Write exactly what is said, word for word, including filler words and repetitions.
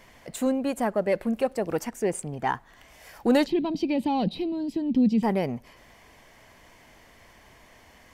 준비 작업에 본격적으로 착수했습니다. 오늘 출범식에서 최문순 도지사는